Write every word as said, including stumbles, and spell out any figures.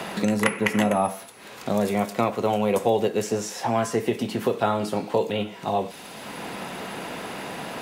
I'm gonna zip this nut off. Otherwise you're gonna have to come up with your own way to hold it. This is, I wanna say fifty-two foot-pounds, don't quote me. I'll